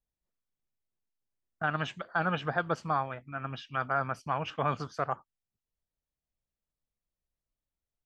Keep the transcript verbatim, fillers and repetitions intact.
انا مش ب... انا مش بحب اسمعه يعني، انا مش ما, ب... ما اسمعوش خالص بصراحه.